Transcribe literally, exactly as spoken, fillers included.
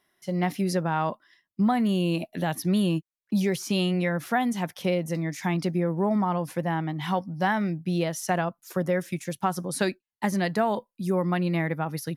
to nephews about money. That's me. You're seeing your friends have kids and you're trying to be a role model for them and help them be as set up for their future as possible. So as an adult, your money narrative obviously